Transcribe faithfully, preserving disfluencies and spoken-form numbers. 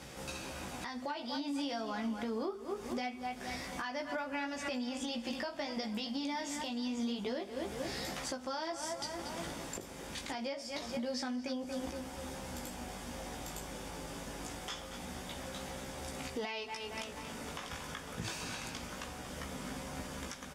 And quite easier one too, that other programmers can easily pick up and the beginners can easily do it. So first, I just do something like